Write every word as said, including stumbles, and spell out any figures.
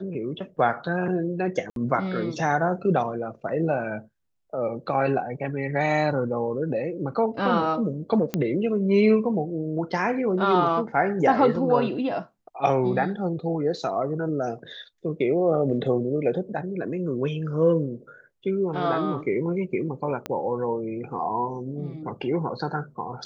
kiểu chấp vặt á, nó chạm vặt rồi Ừ. sao đó cứ đòi là phải là ờ, coi lại camera rồi đồ đó để mà có có một có Ờ. một có một điểm với bao nhiêu, có một một trái với bao nhiêu mà cứ Ờ. phải Sao vậy hơn xong thua rồi dữ vậy? ừ Ừ. đánh hơn thua dễ sợ, cho nên là tôi kiểu ờ, bình thường thì tôi lại thích đánh với lại mấy người quen hơn, chứ ờ, đánh mà Ờ. kiểu mấy cái kiểu mà câu lạc bộ rồi họ Ừ. họ kiểu họ sao ta họ